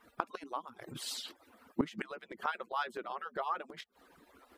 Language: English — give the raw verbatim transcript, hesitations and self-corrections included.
godly lives. We should be living the kind of lives that honor God, and we should